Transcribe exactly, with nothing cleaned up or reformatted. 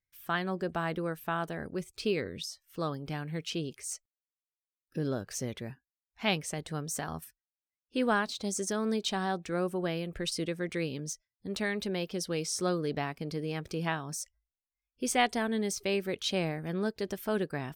final goodbye to her father with tears flowing down her cheeks. "Good luck, Cedra," Hank said to himself. He watched as his only child drove away in pursuit of her dreams and turned to make his way slowly back into the empty house. He sat down in his favorite chair and looked at the photograph